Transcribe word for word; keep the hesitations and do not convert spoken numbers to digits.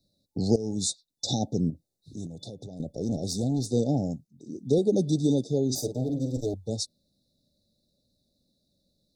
Rose, Toppin, you know, type lineup. You know, as young as they are, they're going to give you, like Harry said, they're going to give you their best